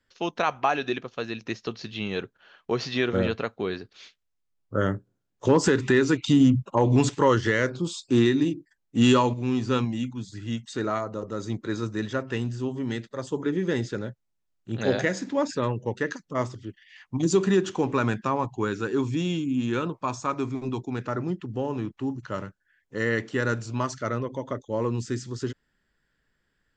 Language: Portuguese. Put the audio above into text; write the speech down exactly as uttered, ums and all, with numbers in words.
foi o trabalho dele pra fazer ele ter esse- todo esse dinheiro? Ou esse dinheiro veio de É, outra coisa? é. Com certeza que alguns projetos ele e alguns amigos ricos, sei lá, da- das empresas dele já têm desenvolvimento para sobrevivência, né? Em É. qualquer situação, qualquer catástrofe. Mas eu queria te complementar uma coisa. Eu vi, ano passado, eu vi um documentário muito bom no YouTube, cara, é, que era Desmascarando a Coca-Cola. Não sei se você